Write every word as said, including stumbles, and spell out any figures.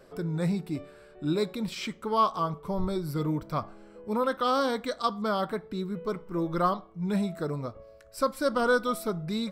नहीं की, लेकिन शिकवा आंखों में ज़रूर था। उन्होंने कहा है कि अब मैं आकर टीवी पर प्रोग्राम नहीं करूँगा। सबसे पहले तो सद्दीक